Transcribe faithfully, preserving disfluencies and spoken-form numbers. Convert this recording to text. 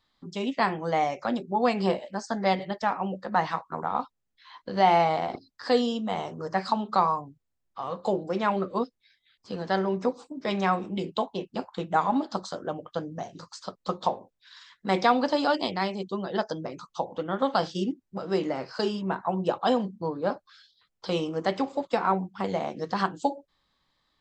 chí rằng là có những mối quan hệ nó sinh ra để nó cho ông một cái bài học nào đó, và khi mà người ta không còn ở cùng với nhau nữa thì người ta luôn chúc phúc cho nhau những điều tốt đẹp nhất, thì đó mới thực sự là một tình bạn thực, thực, thực thụ. Mà trong cái thế giới ngày nay thì tôi nghĩ là tình bạn thực thụ thì nó rất là hiếm, bởi vì là khi mà ông giỏi hơn một người á thì người ta chúc phúc cho ông hay là người ta hạnh phúc